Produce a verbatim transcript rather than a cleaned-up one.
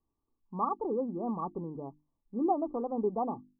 மாத்திரையை ஏன் மாத்துனீங்க? இல்லன்னு சொல்ல வேண்டியதுதானே?